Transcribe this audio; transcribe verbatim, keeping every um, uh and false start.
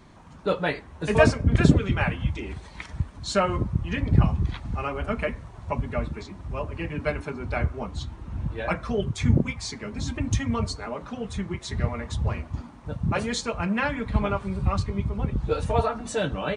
Look, mate. It doesn't. It doesn't really matter. You did. So you didn't come, and I went, okay, probably the guy's busy. Well, I gave you the benefit of the doubt once. Yeah. I called two weeks ago. This has been two months now. I called two weeks ago and explained. No, and you're still, and now you're coming up and asking me for money. Look, as far as I'm concerned, right?